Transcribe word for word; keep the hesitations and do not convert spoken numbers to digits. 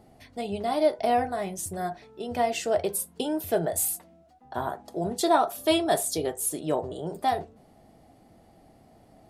那 United Airlines 呢，应该说 it's infamous 啊，我们知道 famous 这个词有名，但